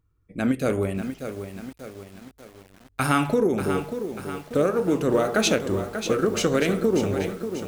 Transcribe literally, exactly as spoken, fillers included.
Namitarwenda aha nkurungu tora oruguuto rwa kashatu orukushohora enkurungu